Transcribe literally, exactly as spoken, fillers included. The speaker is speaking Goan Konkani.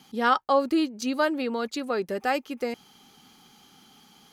ह्या अवधी जीवन विमो ची वैधताय कितें?